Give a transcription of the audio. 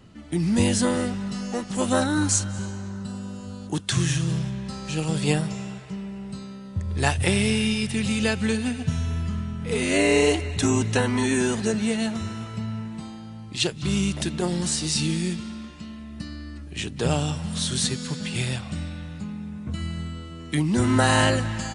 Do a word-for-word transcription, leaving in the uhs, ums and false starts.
Une maison en province où toujours je reviens, la haie de lilas bleu et tout un mur de lierre. J'habite dans ses yeux, je dors sous ses paupières. Une malle